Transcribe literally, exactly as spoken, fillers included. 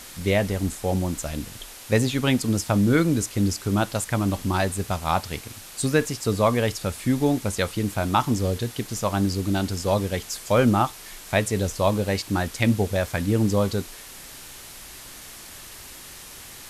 wer deren Vormund sein wird. Wer sich übrigens um das Vermögen des Kindes kümmert, das kann man nochmal separat regeln. Zusätzlich zur Sorgerechtsverfügung, was ihr auf jeden Fall machen solltet, gibt es auch eine sogenannte Sorgerechtsvollmacht, falls ihr das Sorgerecht mal temporär verlieren solltet.